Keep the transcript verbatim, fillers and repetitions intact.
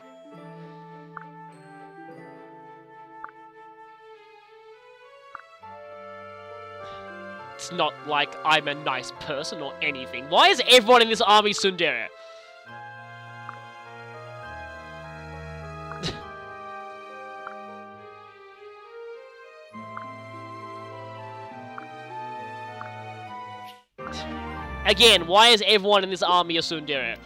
It's not like I'm a nice person or anything. Why is everyone in this army tsundere? Again, why is everyone in this army a tsundere?